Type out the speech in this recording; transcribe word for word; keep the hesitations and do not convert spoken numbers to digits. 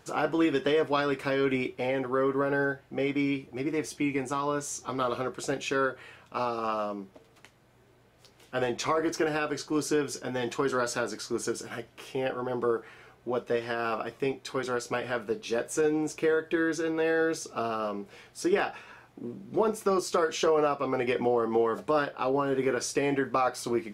I believe that they have Wile E. Coyote and Roadrunner, maybe. Maybe they have Speedy Gonzales. I'm not one hundred percent sure. Um, and then Target's going to have exclusives, and then Toys R Us has exclusives, and I can't remember what they have. I think Toys R Us might have the Jetsons characters in theirs. Um, so yeah, once those start showing up, I'm going to get more and more, but I wanted to get a standard box so we could